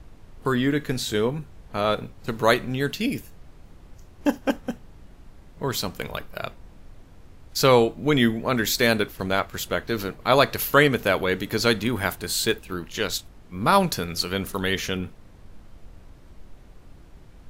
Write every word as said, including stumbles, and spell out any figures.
for you to consume uh, to brighten your teeth. Or something like that. So when you understand it from that perspective, and I like to frame it that way because I do have to sit through just mountains of information.